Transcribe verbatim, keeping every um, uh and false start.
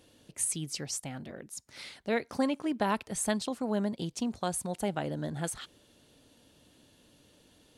exceeds your standards. Their clinically backed Essential for Women eighteen plus multivitamin has